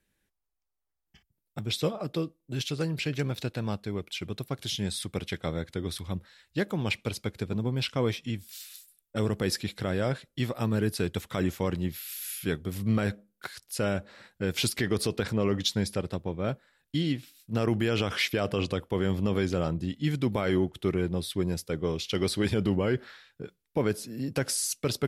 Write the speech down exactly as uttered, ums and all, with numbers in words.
A wiesz co, a to jeszcze zanim przejdziemy w te tematy web trzy, bo to faktycznie jest super ciekawe, jak tego słucham. Jaką masz perspektywę? No bo mieszkałeś i w europejskich krajach, i w Ameryce, i to w Kalifornii, w, jakby w Mekce wszystkiego, co technologiczne i startupowe, i na rubieżach świata, że tak powiem, w Nowej Zelandii, i w Dubaju, który no, słynie z tego, z czego słynie Dubaj. Powiedz, i tak z perspektywy